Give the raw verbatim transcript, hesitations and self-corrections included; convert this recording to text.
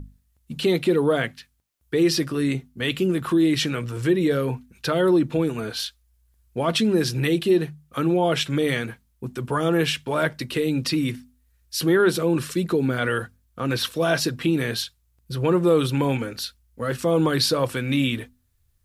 you can't get erect, basically making the creation of the video entirely pointless. Watching this naked, unwashed man with the brownish, black, decaying teeth smear his own fecal matter on his flaccid penis is one of those moments where I found myself in need